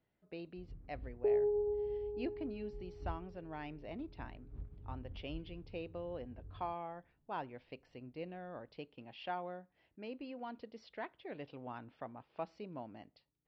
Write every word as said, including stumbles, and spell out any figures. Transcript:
babies everywhere. You can use these songs and rhymes anytime, on the changing table, in the car, while you're fixing dinner or taking a shower. Maybe you want to distract your little one from a fussy moment.